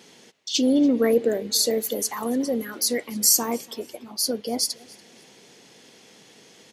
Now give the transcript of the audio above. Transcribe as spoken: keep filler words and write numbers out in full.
Gene Rayburn served as Allen's announcer and sidekick and also guest host.